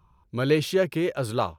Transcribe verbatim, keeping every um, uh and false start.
Malaysia کے اضلاع